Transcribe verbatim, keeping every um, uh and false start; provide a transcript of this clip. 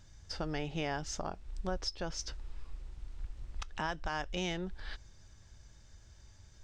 for me here. So let's just add that in.